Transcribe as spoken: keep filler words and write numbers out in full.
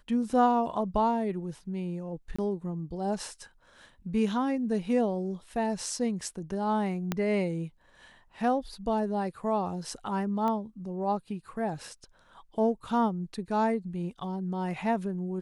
Do thou abide with me, O pilgrim blest. Behind the hill fast sinks the dying day. Helped by thy cross, I mount the rocky crest. O come to guide me on my heavenward